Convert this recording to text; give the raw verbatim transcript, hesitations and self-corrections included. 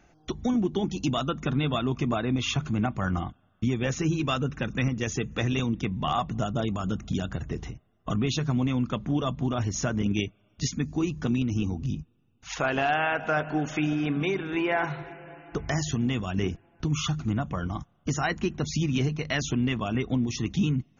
तो उन बुतों की इबादत करने वालों के बारे में शक में न पड़ना। ये वैसे ही इबादत करते हैं जैसे पहले उनके बाप दादा इबादत किया करते थे, और बेशक हम उन्हें उनका पूरा पूरा हिस्सा देंगे जिसमें कोई कमी नहीं होगी। फला तकु फी मिर्या, तो ऐ सुनने वाले तुम शक में न पड़ना। इस आयत की एक तफसीर यह है कि ऐ सुनने वाले उन मुशरिकीन